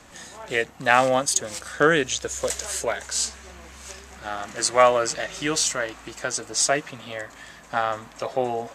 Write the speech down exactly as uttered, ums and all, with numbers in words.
It now wants to encourage the foot to flex, um, as well as at heel strike, because of the siping here, um, the whole